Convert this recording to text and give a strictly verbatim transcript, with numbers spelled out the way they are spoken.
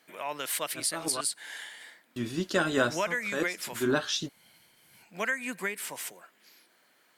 all the fluffy sentences. Du vicariat Saint-Prêtre de l'archi. What are you grateful for?